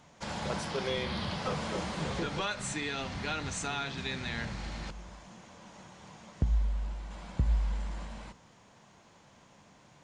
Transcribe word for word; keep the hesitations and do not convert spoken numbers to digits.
What's the name of the... The butt seal. Gotta massage it in there.